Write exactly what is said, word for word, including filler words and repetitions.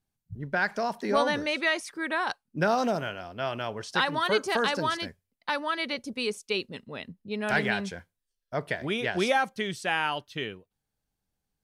You backed off the Well, overs. Then maybe I screwed up. No, no, no, no, no, no. We're sticking. I wanted to. I wanted. Instinct. I wanted it to be a statement win. You know what I, I mean? I gotcha. Okay. We yes. we have to, Sal, too.